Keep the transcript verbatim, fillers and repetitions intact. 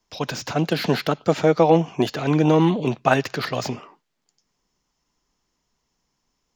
Protestantischen Stadtbevölkerung nicht angenommen und bald geschlossen.